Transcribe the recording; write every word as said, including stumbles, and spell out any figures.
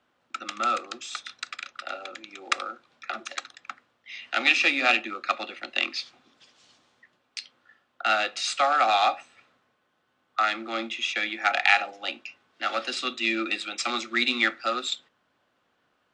the most of your content. I'm going to show you how to do a couple different things. Uh, to start off, I'm going to show you how to add a link. Now what this will do is when someone's reading your post,